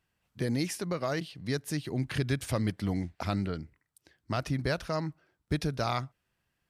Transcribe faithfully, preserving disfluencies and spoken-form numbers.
Der nächste Bereich wird sich um Kreditvermittlung handeln. Martin Bertram, bitte da